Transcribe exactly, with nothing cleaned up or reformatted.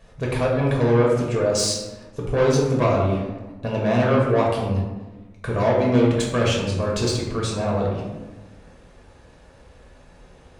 The cut and color of the dress, the poise of the body, and the manner of walking could all be made expressions of artistic personality.